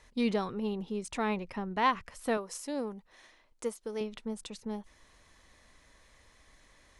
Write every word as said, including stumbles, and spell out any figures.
You don't mean he's trying to come back so soon, disbelieved Mister Smith.